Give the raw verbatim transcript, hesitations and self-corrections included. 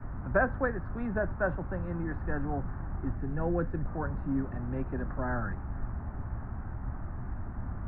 The best way to squeeze that special thing into your schedule is to know what's important to you and make it a priority.